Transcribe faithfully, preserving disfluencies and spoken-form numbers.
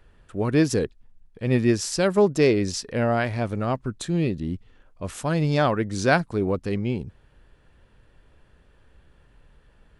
What is it? And it is several days ere I have an opportunity of finding out exactly what they mean.